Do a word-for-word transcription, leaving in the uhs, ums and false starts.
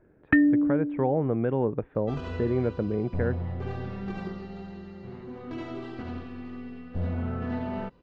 The credits roll in the middle of the film, stating that the main character